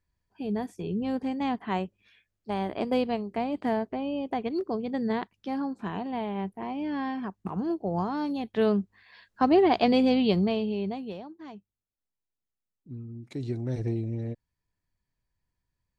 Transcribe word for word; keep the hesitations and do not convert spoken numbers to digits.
Thì nó sẽ như thế nào thầy? Là em đi bằng cái thờ, cái tài chính của gia đình á, chứ không phải là cái ờ, học bổng của nhà trường. Không biết là em đi theo diện này thì nó dễ không thầy? Ừ, cái chuyện này thì